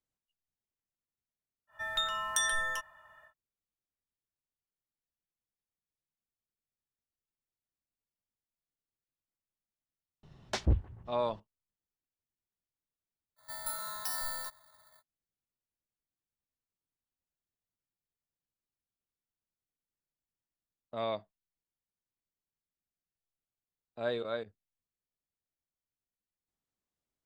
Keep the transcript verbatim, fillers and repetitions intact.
اه اه ايوه ايوه